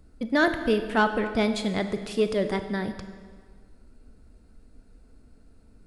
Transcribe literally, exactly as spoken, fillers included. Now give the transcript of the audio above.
did not pay proper attention at the theatre that night.